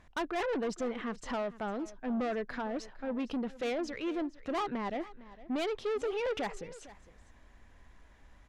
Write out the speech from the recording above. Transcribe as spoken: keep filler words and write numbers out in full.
Our grandmothers didn't have telephones, or motor cars, or weekend affairs, or even, for that matter, manicures and hairdressers.